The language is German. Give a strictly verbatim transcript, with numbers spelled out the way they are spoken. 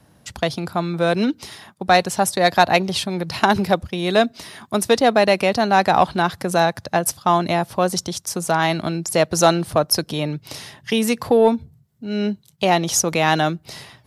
sprechen kommen würden. Wobei, das hast du ja gerade eigentlich schon getan, Gabriele. Uns wird ja bei der Geldanlage auch nachgesagt, als Frauen eher vorsichtig zu sein und sehr besonnen vorzugehen. Risiko mh, eher nicht so gerne.